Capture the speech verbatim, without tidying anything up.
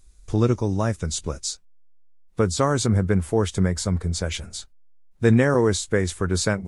political life than splits. But Tsarism had been forced to make some concessions. The narrowest space for dissent